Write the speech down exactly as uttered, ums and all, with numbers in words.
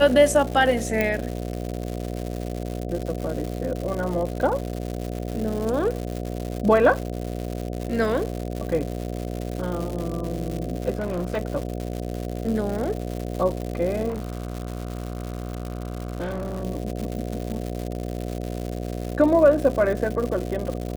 Desaparecer. Desaparecer. ¿Una mosca? No. ¿Vuela? No. Ok. Um, ¿Es un insecto? No. Ok. Um, ¿Cómo va a desaparecer por cualquier